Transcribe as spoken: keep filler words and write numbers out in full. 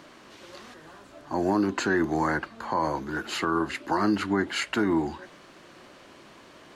I want a table at a pub that serves Brunswick stew.